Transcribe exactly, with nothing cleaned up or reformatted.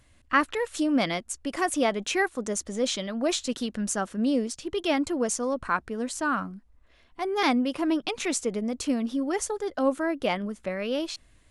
After a few minutes, because he had a cheerful disposition and wished to keep himself amused, he began to whistle a popular song. And then, becoming interested in the tune, he whistled it over again with variation.